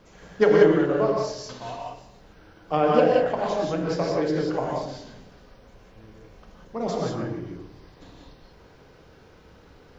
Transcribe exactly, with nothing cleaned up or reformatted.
Yeah, we were in a bus. Uh, yeah, cost. We went to stop based on cost. What else am I doing to you?